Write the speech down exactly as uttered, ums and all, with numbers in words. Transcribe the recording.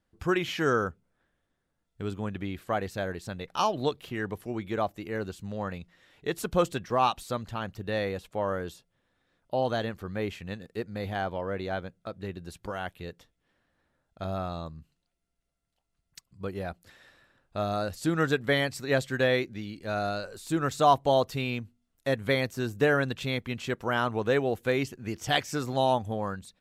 Pretty sure it was going to be Friday, Saturday, Sunday. I'll look here before we get off the air this morning. It's supposed to drop sometime today as far as all that information, and it may have already. I haven't updated this bracket. Um, but, yeah. Uh, Sooners advanced yesterday. The uh, Sooner softball team advances. They're in the championship round. Well, they will face the Texas Longhorns